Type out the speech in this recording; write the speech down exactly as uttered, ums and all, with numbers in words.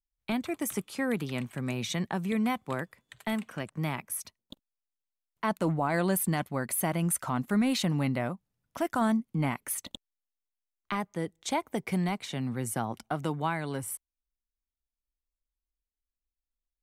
enter the security information of your network and click Next. At the Wireless Network Settings confirmation window, click on Next. At the Check the Connection result of the wireless